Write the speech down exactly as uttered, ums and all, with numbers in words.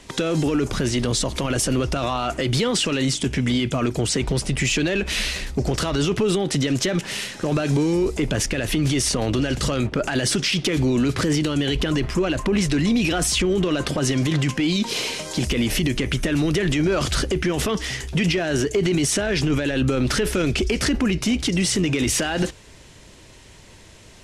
octobre, le président sortant Alassane Ouattara est bien sur la liste publiée par le Conseil constitutionnel. Au contraire des opposants Tidiane Thiam, Laurent Gbagbo et Pascal Afine-Guessant. Donald Trump à l'assaut de Chicago. Le président américain déploie la police de l'immigration dans la troisième ville du pays, qu'il qualifie de capitale mondiale du meurtre. Et puis enfin, du jazz et des messages. Nouvel album très funk et très politique du Sénégalais Saad.